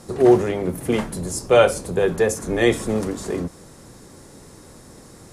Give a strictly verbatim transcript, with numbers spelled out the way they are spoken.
ordering the fleet to disperse to their destination, which they